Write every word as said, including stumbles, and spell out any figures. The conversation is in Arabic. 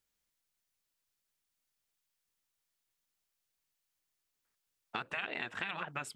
انت يعني تخيل واحد بس